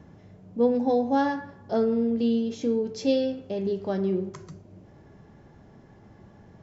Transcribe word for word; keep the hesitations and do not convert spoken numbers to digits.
Bong Hiong Hwa Eng Lee Seok Chee and Lee Kuan Yew